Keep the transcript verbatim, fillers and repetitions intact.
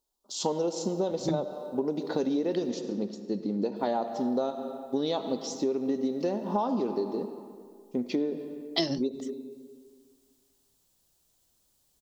Sonrasında mesela bunu bir kariyere dönüştürmek istediğimde, hayatımda bunu yapmak istiyorum dediğimde hayır dedi. Çünkü evet. bir